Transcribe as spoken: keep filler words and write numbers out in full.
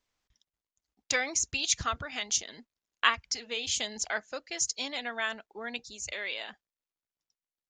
During speech comprehension, activations are focused in and around Wernicke's area.